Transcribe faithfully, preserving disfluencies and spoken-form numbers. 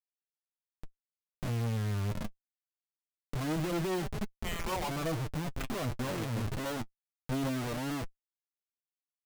노동자들의 원활한 소통이 필요하죠. 그래서 이런 거는